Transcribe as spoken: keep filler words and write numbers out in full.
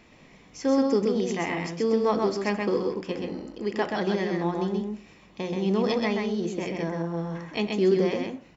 So to me it's like I'm still not those kind of girl who can wake up early in the morning. And you know N I E is at the N T U there.